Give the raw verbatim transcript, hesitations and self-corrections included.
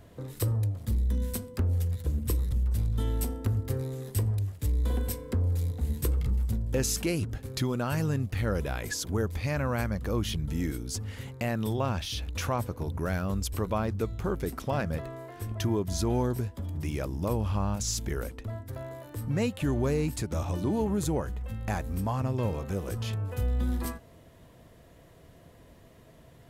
Escape to an island paradise where panoramic ocean views and lush tropical grounds provide the perfect climate to absorb the aloha spirit. Make your way to the Hau'oli Resort at Mauna Loa Village.